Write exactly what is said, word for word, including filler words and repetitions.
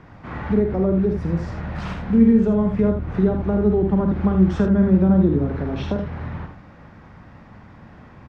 direkt alabilirsiniz. Büyüdüğü zaman fiyat, fiyatlarda da otomatikman yükselme meydana geliyor arkadaşlar.